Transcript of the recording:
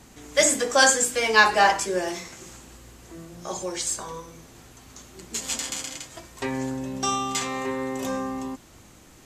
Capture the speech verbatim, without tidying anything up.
This is the closest thing I've got to a, a horse song.